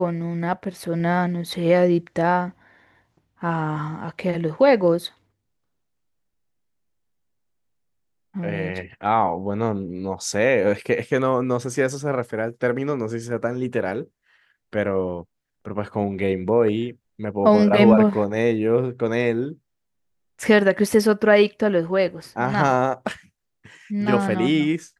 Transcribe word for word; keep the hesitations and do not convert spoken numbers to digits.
con una persona, no sé, adicta a, a, que a los juegos. A ver. Eh, ah, bueno, no sé, es que, es que no, no sé si a eso se refiere al término, no sé si sea tan literal, pero, pero pues con un Game Boy me puedo O un poner a Game jugar Boy. con ellos, con él. Es que verdad que usted es otro adicto a los juegos. No, Ajá, yo no, no, no. feliz.